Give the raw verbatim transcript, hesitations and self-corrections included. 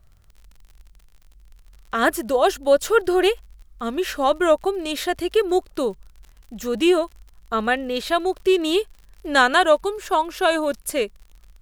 আজ দশ বছর ধরে আমি সবরকম নেশা থেকে মুক্ত, যদিও আমার নেশামুক্তি নিয়ে নানারকম সংশয় হচ্ছে।